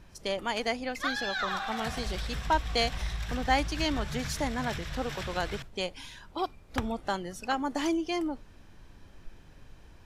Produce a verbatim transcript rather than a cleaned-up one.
して、まあ、枝広選手がこの中村選手を引っ張って、このだいいちゲームをじゅういちたいななで取ることができて、おっと思ったんですが、まあ、だいにゲーム